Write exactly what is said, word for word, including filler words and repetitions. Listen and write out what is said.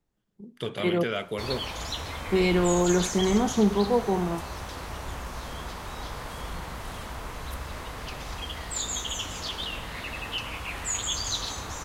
Totalmente pero, de acuerdo. pero los tenemos un poco como...